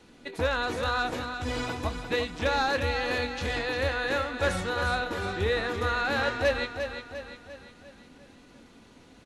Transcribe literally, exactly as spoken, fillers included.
تازا حفظي جارك بس ما درك